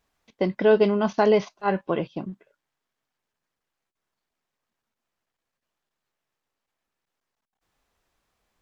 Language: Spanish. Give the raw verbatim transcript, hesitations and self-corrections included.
Existen. Creo que en uno sale Star, por ejemplo.